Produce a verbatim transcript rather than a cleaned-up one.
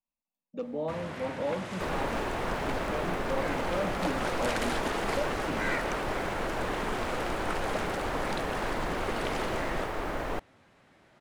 The boy was also shocked his friend for the first use of his vaccine.